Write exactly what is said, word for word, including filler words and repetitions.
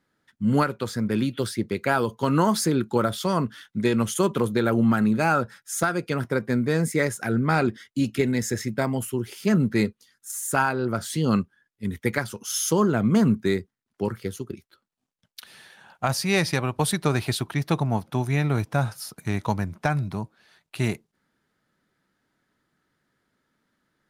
muertos en delitos y pecados, conoce el corazón de nosotros, de la humanidad, sabe que nuestra tendencia es al mal y que necesitamos urgente salvación, en este caso solamente por Jesucristo. Así es, y a propósito de Jesucristo, como tú bien lo estás eh, comentando, que